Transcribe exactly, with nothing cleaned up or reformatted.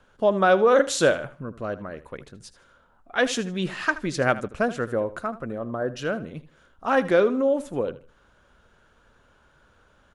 "Upon my word, sir," replied my acquaintance, "I should be happy to have the pleasure of your company on my journey. I go northward."